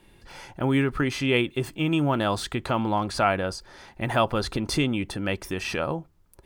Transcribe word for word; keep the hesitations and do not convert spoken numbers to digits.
And we would appreciate if anyone else could come alongside us and help us continue to make this show.